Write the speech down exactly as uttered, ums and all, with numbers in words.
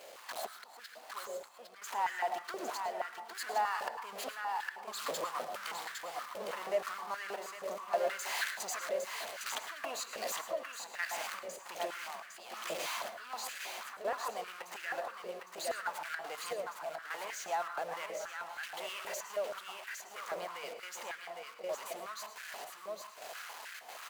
Esa latitud, esa latitud la tenemos, pues bueno, pues bueno, aprender cómo deben ser los jugadores, se sabe, se sabe los que les hacen los clases, no sé, hablar con el investigador, con el investigador nacional de Ciencias Nacionales, se habla de eso, que ha sido, que ha sido también de este año, decimos, decimos,